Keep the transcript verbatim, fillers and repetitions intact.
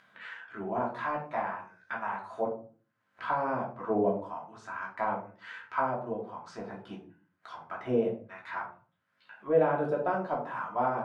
หรือว่าคาดการณ์อนาคตภาพรวมของอุตสาหกรรมภาพรวมของเศรษฐกิจของประเทศนะครับเวลาเราจะตั้งคำถามว่า